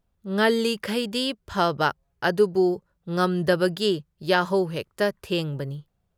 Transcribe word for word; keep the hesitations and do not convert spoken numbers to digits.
ꯉꯜꯂꯤꯈꯩꯗꯤ ꯐꯕ, ꯑꯗꯨꯕꯨ ꯉꯝꯗꯕꯒꯤ ꯌꯥꯍꯧ ꯍꯦꯛꯇ ꯊꯦꯡꯕꯅꯤ꯫